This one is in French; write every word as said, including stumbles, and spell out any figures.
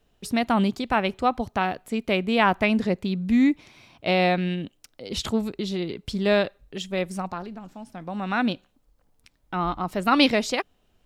se mettre en équipe avec toi pour ta, t'aider à atteindre tes buts. Euh, je trouve... Je, puis là, je vais vous en parler, dans le fond, c'est un bon moment, mais en, en faisant mes recherches,